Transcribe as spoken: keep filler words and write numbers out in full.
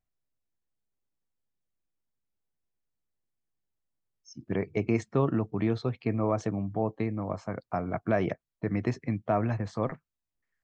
Sí, pero es que esto, lo curioso es que no vas en un bote, no vas a, a la playa, te metes en tablas de surf